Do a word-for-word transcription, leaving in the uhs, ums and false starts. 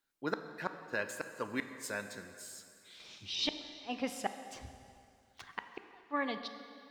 Without context, that's a weird sentence. Shit and cassette. I feel like we're in a